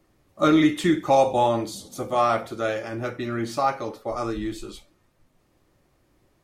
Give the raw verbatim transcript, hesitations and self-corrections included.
Only two car barns survive today and have been recycled for other uses.